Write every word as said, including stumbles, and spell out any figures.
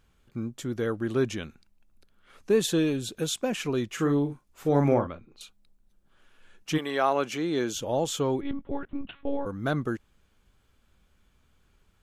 to their religion. This is especially true for Mormons. Genealogy is also important for members